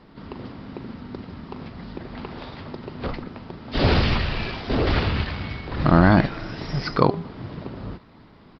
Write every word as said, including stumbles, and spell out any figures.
Alright, let's go.